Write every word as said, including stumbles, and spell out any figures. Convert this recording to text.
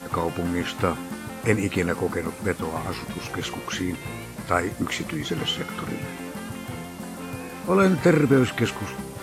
kaupungista. En ikinä kokenut vetoa asutuskeskuksiin tai yksityiselle sektorille. Olen terveyskeskus